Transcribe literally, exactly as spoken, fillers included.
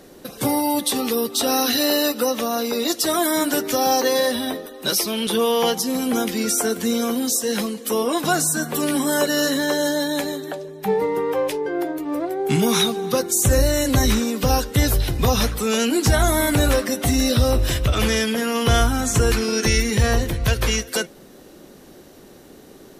पूछ लो चाहे गवाए चांद तारे हैं, न समझो अजनबी सदियों से हम तो बस तुम्हारे हैं। मोहब्बत से नहीं वाकिफ बहुत अनजान लगती हो, हमें मिलना जरूरी है हकीकत